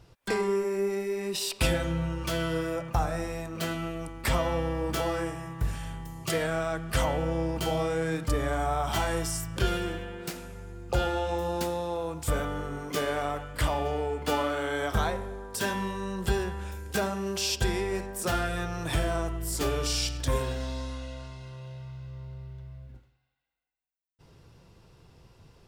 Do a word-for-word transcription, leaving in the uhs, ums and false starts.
Ich kenne einen Cowboy, der Cowboy, der heißt Bill. Und wenn der Cowboy reiten will, dann steht sein Herz still.